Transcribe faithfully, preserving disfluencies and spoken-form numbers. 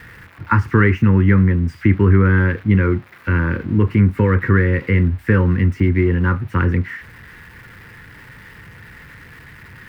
aspirational young'uns, people who are, you know, uh, looking for a career in film, in T V, and in advertising.